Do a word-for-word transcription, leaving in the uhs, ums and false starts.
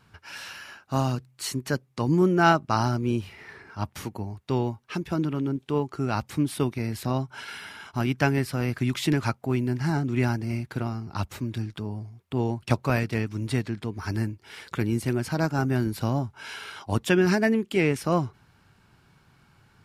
아, 진짜 너무나 마음이 아프고 또 한편으로는 또 그 아픔 속에서 어, 이 땅에서의 그 육신을 갖고 있는 한 우리 안에 그런 아픔들도 또 겪어야 될 문제들도 많은 그런 인생을 살아가면서 어쩌면 하나님께서